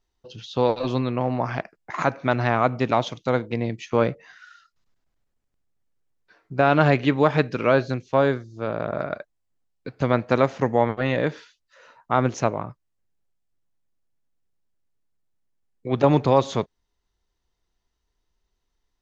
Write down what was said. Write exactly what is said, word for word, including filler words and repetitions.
بس هو اظن ان هم ح- حتما هيعدي ال عشرة آلاف جنيه بشويه. ده انا هجيب واحد رايزن خمسة آه، تمنية آلاف وأربعمية اف، عامل سبعة. وده متوسط.